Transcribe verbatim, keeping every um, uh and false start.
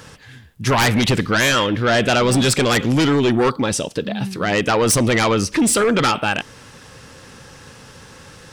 drive me to the ground, right? That I wasn't just going to like literally work myself to death, right? That was something I was concerned about that.